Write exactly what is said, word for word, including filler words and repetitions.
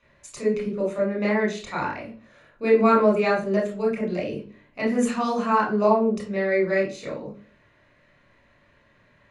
to people from the marriage tie, when one or the other lived wickedly, and his whole heart longed to marry Rachel.